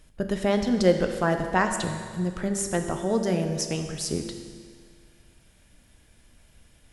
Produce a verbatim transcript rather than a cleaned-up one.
But the phantom did but fly the faster, and the prince spent the whole day in this vain pursuit.